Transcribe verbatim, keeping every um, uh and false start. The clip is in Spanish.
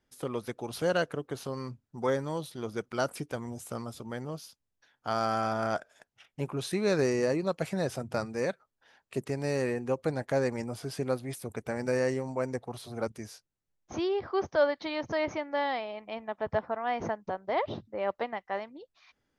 Esto, los de Coursera creo que son buenos, los de Platzi también están más o menos. Ah, inclusive de, hay una página de Santander que tiene el de Open Academy, no sé si lo has visto, que también de ahí hay un buen de cursos gratis. Sí, justo, de hecho yo estoy haciendo en, en la plataforma de Santander, de Open Academy,